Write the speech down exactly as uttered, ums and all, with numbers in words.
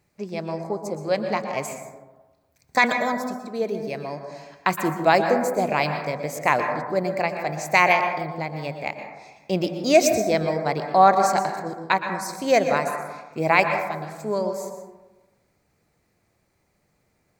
Die hemel, God se woonplek is, kan ons die tweede hemel as die buitenste ruimte beskou, die koninkryk van die sterre en planete. En die eerste hemel wat die aarde se atmosfeer was, die ryk van die voëls